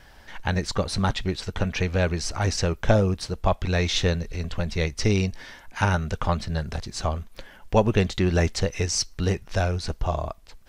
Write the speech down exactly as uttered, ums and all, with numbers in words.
and it's got some attributes of the country, various I S O codes, the population in twenty eighteen, and the continent that it's on. What we're going to do later is split those apart.